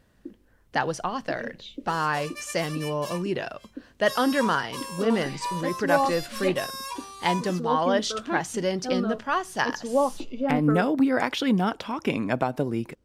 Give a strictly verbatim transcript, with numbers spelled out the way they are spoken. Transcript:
that was authored by Samuel Alito that undermined women's oh, reproductive freedom and demolished precedent in the process. And no, we are actually not talking about the leak